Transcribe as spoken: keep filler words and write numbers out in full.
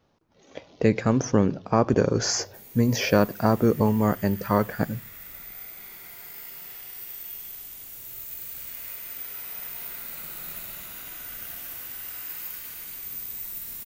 They come from Abydos, means shot Abu Omar and Tarkhan.